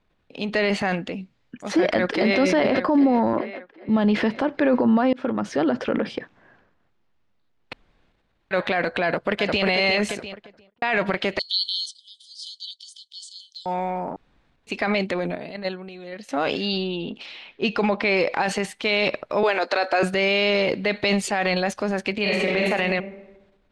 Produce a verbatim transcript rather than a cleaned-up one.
Interesante. O Sí, sea, creo ent- entonces es que como manifestar, pero con más información la astrología. claro, claro, claro, porque tienes, claro, porque te- como físicamente, bueno, en el universo y, y como que haces que, o bueno, tratas de, de pensar en las cosas que tienes que pensar en el